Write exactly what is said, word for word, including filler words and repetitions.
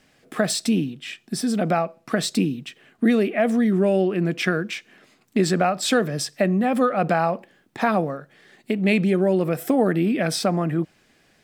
prestige. This isn't about prestige. Really, every role in the church is about service and never about power. It may be a role of authority as someone who